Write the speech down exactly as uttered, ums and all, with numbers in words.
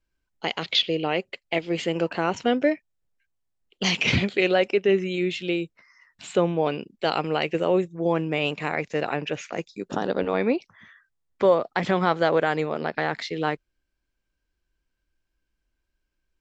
I actually like every single cast member. Like I feel like it is usually someone that I'm like, there's always one main character that I'm just like, you kind of annoy me. But I don't have that with anyone. Like I actually like